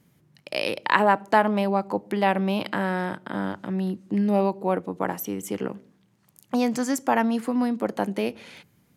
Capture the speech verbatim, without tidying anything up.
eh, adaptarme o acoplarme a, a, a mi nuevo cuerpo, por así decirlo. Y entonces para mí fue muy importante